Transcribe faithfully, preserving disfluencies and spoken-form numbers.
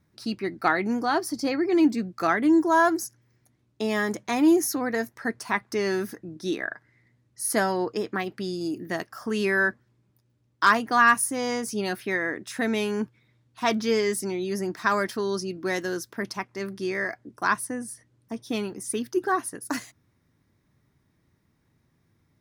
keep your garden gloves. So today we're going to do garden gloves and any sort of protective gear. So it might be the clear eyeglasses. You know, if you're trimming hedges and you're using power tools, you'd wear those protective gear glasses. I can't even, safety glasses.